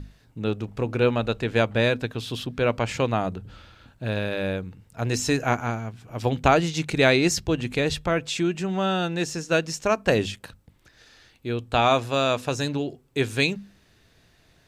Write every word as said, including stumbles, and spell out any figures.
do, do programa da T V aberta, que eu sou super apaixonado. É, a, necess... a, a, a vontade de criar esse podcast partiu de uma necessidade estratégica. Eu estava fazendo evento